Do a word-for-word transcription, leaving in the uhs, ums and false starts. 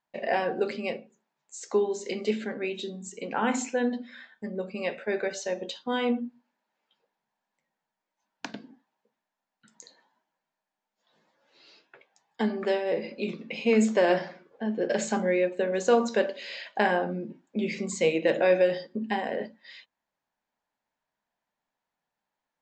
uh, looking at schools in different regions in Iceland and looking at progress over time. And the, you, here's the, uh, the a summary of the results, but um, you can see that over uh,